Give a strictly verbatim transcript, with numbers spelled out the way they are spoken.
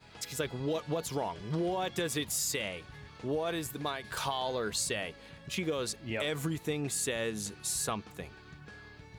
He's like, what? What's wrong? What does it say? What does the, my collar say? And she goes, yep. Everything says something.